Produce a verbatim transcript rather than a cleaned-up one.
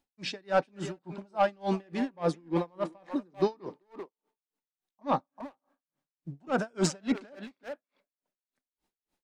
şeriatımız, hukukumuz aynı olmayabilir. Bazı uygulamalar farklıdır. Doğru. Doğru. Ama, ama burada özellikle